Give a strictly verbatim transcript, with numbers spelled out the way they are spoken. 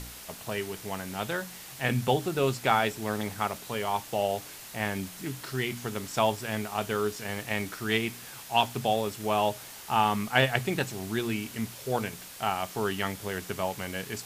play with one another. And both of those guys learning how to play off ball and create for themselves and others, and, and create off the ball as well. Um, I, I think that's really important uh, for a young player's development,